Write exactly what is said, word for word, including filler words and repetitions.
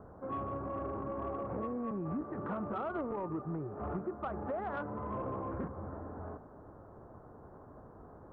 Hey, you should come to Otherworld with me. We could fight there.